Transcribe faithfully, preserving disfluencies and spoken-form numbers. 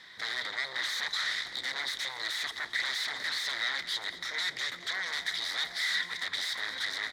D'ailleurs, de même façon, il dénonce une surpopulation carcérale qui n'est plus du tout maîtrisée. L'établissement présente